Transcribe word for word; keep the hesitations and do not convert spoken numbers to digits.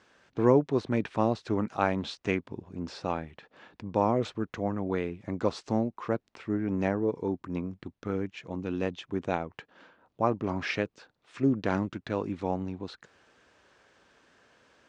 The rope was made fast to an iron staple inside. The bars were torn away, and Gaston crept through the narrow opening to perch on the ledge without, while Blanchette flew down to tell Yvonne he was